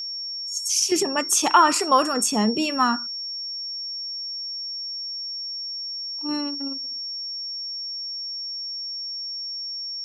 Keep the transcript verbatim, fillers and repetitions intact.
是什么钱？哦，是某种钱币吗？嗯，